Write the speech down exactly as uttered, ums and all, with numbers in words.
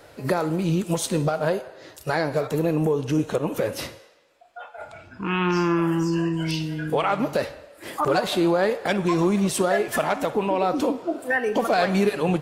gaal miihi muslim baan ahay naagaan kala tagnayn ma wada joogi karno fahanti warcad ma tahay walaashay waaye anugay hooyadiis waaye farxadta ku noolaato qof amiireen